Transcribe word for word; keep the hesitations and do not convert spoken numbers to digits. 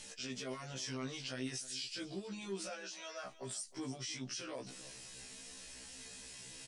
że działalność rolnicza jest szczególnie uzależniona od wpływu sił przyrody.